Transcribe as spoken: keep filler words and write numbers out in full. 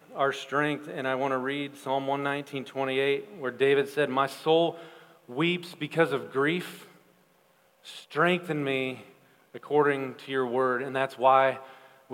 our strength, and I want to read Psalm one nineteen, twenty-eight, where David said, "My soul weeps because of grief. Strengthen me according to your word." And that's why